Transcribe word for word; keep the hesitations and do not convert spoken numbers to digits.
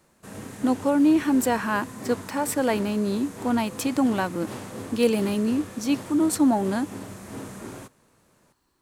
नखरनि हानजाहा जोबथा सोलायनायनि गनायथि दंब्लाबो गेलेनायनि जिखुनु समावनो